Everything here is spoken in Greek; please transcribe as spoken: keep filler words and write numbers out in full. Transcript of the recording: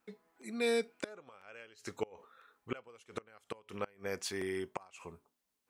είναι τέρμα ρεαλιστικό, βλέποντας και τον εαυτό του να είναι έτσι πάσχων.